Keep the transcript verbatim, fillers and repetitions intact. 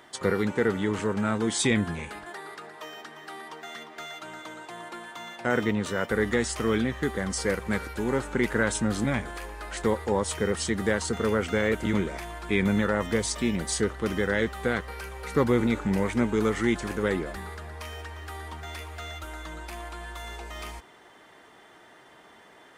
В интервью журналу «семь дней». Организаторы гастрольных и концертных туров прекрасно знают, что Оскара всегда сопровождает Юля, и номера в гостиницах подбирают так, чтобы в них можно было жить вдвоем.